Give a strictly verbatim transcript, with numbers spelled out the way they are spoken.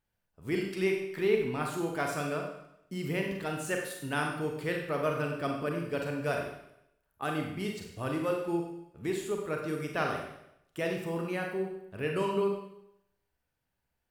Wilkley Craig मासुओकासँग event concepts नामको खेल प्रवर्द्धन company गठन गरे अनि बिच भलिबलको विश्व प्रतियोगितालाई क्यालिफोर्नियाको रेडोन्डो